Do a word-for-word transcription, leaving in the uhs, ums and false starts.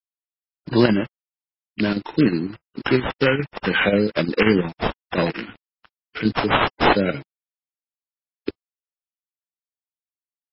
Glenna, now queen, gives birth to her and Aelof's daughter, Princess Sarah.